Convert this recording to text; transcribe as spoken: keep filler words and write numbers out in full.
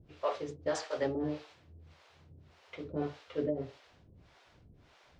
office just for the money to come to them.